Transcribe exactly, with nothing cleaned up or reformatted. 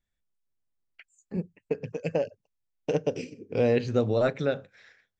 ماشي، طب واكله؟